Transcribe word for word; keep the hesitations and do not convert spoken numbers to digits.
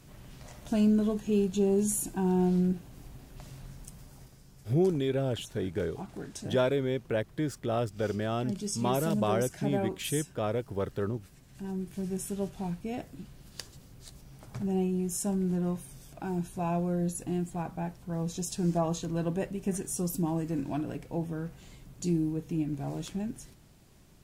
plain little pages. Um, હું નિરાશ થઈ ગયો જ્યારે મેં પ્રેક્ટિસ ક્લાસ દરમિયાન મારા બાળકની વિક્ષેપકારક વર્તણૂક um, for this little pocket. And then I use some little uh, flowers and flat back pearls just to embellish a little bit because it's so small. I didn't want to like overdo with the embellishments.